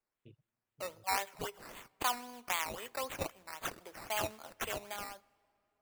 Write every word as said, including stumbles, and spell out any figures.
Thì uh, thì trong cái câu chuyện mà chị được xem ở trên uh,